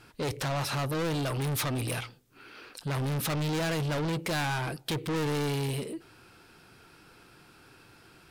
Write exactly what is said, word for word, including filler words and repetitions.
está basado en la unión familiar. La unión familiar es la única que puede